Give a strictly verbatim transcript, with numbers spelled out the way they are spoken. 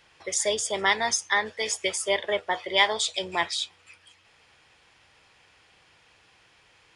De seis semanas antes de ser repatriados en marzo.